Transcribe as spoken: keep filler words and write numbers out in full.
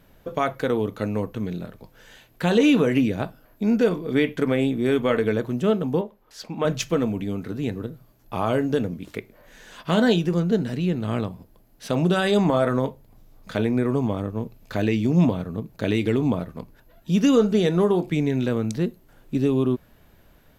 பார்க்குற ஒரு கண்ணோட்டம் எல்லாருக்கும். கலை வழியாக இந்த வேற்றுமை வேறுபாடுகளை கொஞ்சம் நம்ம ஸ்மஜ் பண்ண முடியுன்றது என்னோட ஆழ்ந்த நம்பிக்கை. ஆனால் இது வந்து நிறைய நாளாகும். சமுதாயம் மாறணும், கலைஞர்களும் மாறணும், கலையும் மாறணும், கலைகளும் மாறணும். இது வந்து என்னோட ஒப்பீனியனில் வந்து இது ஒரு